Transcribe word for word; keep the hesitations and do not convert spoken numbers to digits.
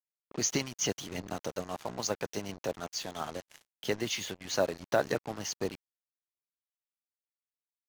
Questa iniziativa è nata da una famosa catena internazionale che ha deciso di usare l'Italia come esperimento.